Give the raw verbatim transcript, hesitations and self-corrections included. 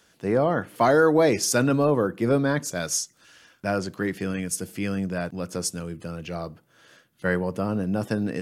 They are. Fire away. Send them over. Give them access. That was a great feeling. It's the feeling that lets us know we've done a job very well done, and nothing